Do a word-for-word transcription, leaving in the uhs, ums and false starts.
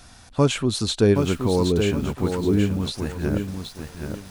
Hush was the state Hush of the coalition the of which William was the head.